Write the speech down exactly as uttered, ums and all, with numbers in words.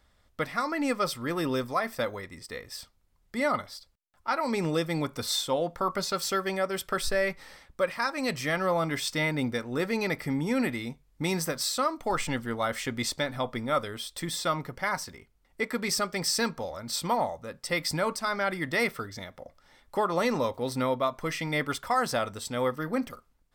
But how many of us really live life that way these days? Be honest. I don't mean living with the sole purpose of serving others per se, but having a general understanding that living in a community means that some portion of your life should be spent helping others to some capacity. It could be something simple and small that takes no time out of your day, for example. Coeur d'Alene locals know about pushing neighbors' cars out of the snow every winter.